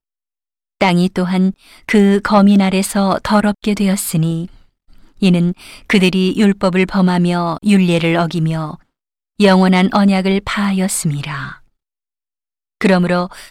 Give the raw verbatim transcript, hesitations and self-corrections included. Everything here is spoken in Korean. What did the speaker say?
땅이 또한 그 거민 아래서 더럽게 되었으니 이는 그들이 율법을 범하며 율례를 어기며 영원한 언약을 파하였음이라. 그러므로